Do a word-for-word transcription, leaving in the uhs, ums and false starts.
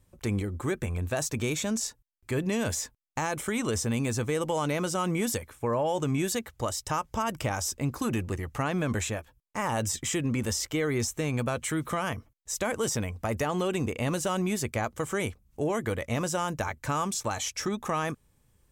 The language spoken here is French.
Interrupting your gripping investigations? Good news. Ad-free listening is available on Amazon Music for all the music plus top podcasts included with your Prime membership. Ads shouldn't be the scariest thing about true crime. Start listening by downloading the Amazon Music app for free or go to amazon.com slash true crime.